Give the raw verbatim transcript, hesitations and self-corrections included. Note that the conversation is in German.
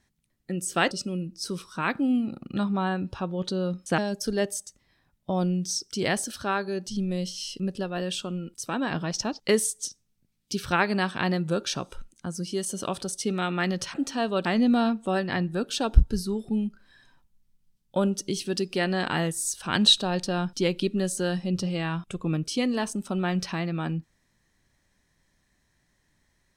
In zweit nun zu Fragen nochmal ein paar Worte äh, zuletzt. Und die erste Frage, die mich mittlerweile schon zweimal erreicht hat, ist die Frage nach einem Workshop. Also hier ist das oft das Thema, meine Teilnehmer wollen einen Workshop besuchen und ich würde gerne als Veranstalter die Ergebnisse hinterher dokumentieren lassen von meinen Teilnehmern.